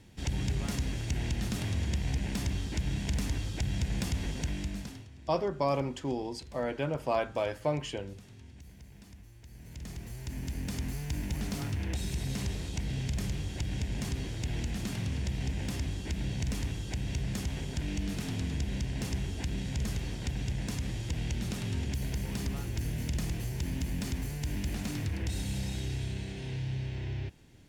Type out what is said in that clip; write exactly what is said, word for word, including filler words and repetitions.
Other bottom tools are identified by function.